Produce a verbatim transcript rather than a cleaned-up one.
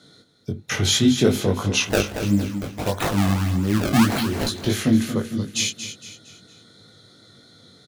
The procedure for constructing the proximity nuclei is different for each.